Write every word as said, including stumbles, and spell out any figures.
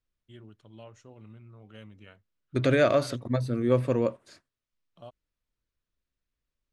كتير ويطلعوا شغل منه جامد يعني. بطريقة أسرع مثلا ويوفر وقت. اه